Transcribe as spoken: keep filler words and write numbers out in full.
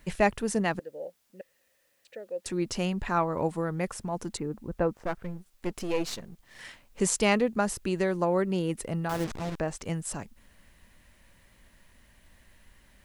Effect was inevitable. No struggle to retain power over a mixed multitude without suffering vitiation. His standard must be their lower needs and not his own best insight.